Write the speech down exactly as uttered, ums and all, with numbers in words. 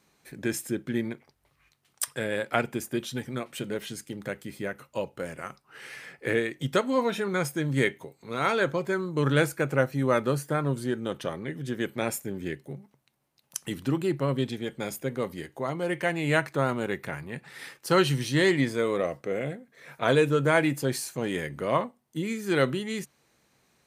dyscyplin artystycznych, no przede wszystkim takich jak opera. I to było w osiemnastym wieku, no ale potem burleska trafiła do Stanów Zjednoczonych w dziewiętnastym wieku. I w drugiej połowie dziewiętnastego wieku Amerykanie, jak to Amerykanie, coś wzięli z Europy, ale dodali coś swojego i zrobili